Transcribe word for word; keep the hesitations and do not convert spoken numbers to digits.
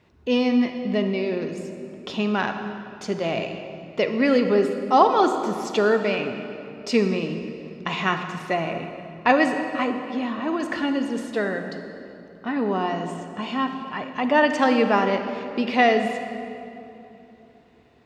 in the news came up today that really was almost disturbing to me, I have to say. I was, I yeah, I was kind of disturbed. I was. I have, I, I gotta tell you about it because